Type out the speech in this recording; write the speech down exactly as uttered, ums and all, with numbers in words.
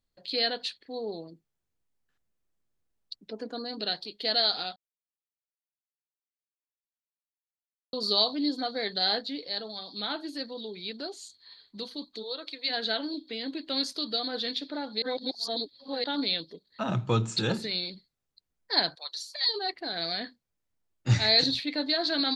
que era tipo. Tô tentando lembrar que, que era. A... Os OVNIs, na verdade, eram naves evoluídas do futuro que viajaram no tempo e estão estudando a gente para ver alguns anos de comportamento. Ah, pode Tipo ser? assim. É, pode ser, né, cara? Né? Aí a gente fica viajando.